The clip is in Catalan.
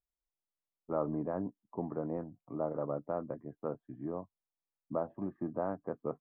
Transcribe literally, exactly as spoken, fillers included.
L'almirall, comprenent la gravetat d'aquesta decisió, va sol·licitar que es desfés